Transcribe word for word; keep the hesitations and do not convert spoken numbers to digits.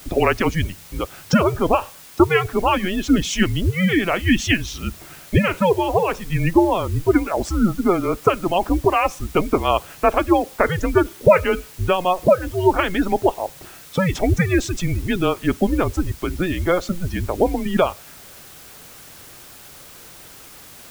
头来教训你，你知道这很可怕。这非常可怕的原因是因为选民越来越现实。你若做不好是你讲啊，你不能老是这个站着茅坑不拉屎等等啊，那他就改变成跟坏人，你知道吗？坏人做做看也没什么不好。所以从这件事情里面呢，也国民党自己本身也应该要深自检讨。我问你啦，